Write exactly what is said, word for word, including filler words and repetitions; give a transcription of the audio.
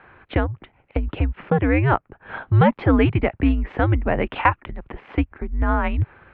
jumped, and came fluttering up, much elated at being summoned by the captain of the Sacred Nine.